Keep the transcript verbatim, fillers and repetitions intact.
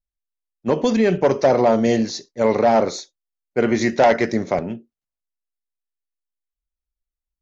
No podrien portar-la amb ells els rars per visitar aquest infant?